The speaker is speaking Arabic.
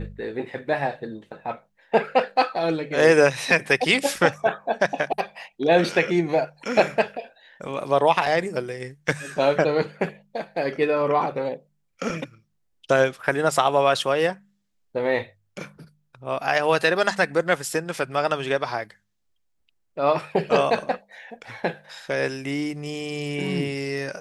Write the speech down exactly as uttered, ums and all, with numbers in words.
بنحبها في ال- في الحر. اقول لك ايه ايه؟ ده؟ تكييف؟ لا مش تكييف بقى. مروحة يعني ولا ايه؟ طيب تمام. كده مروحه تمام. طيب خلينا صعبة بقى شوية. تمام. هو هو تقريبا احنا كبرنا في السن فدماغنا مش جايبة حاجة. اه. اه. خليني